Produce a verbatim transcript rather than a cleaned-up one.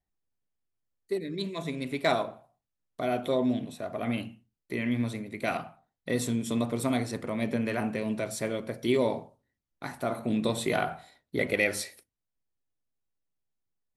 Tiene el mismo significado para todo el mundo, o sea, para mí, tiene el mismo significado. Es un- son dos personas que se prometen delante de un tercer testigo a estar juntos y a, y a quererse.